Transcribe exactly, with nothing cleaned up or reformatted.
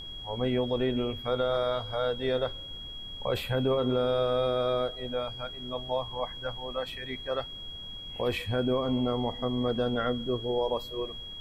ومن يضلل فلا هادي له وأشهد أن لا إله إلا الله وحده لا شريك له وأشهد أن محمدًا عبده ورسوله